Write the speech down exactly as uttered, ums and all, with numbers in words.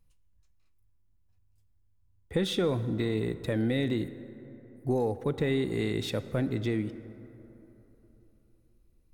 Pecco nde tammere goo fotai e shappanɗe jowi.